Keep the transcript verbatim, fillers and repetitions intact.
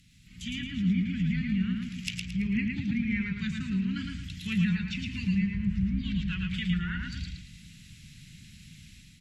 Tinha livros de aliança e eu recobri ela com essa lona, pois ela tinha um problema no fundo, onde estava quebrado.